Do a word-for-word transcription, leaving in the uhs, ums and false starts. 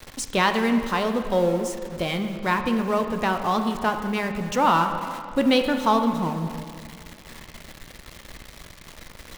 Just gather and pile the poles, then, wrapping a rope about all he thought the mare could draw, would make her haul them home.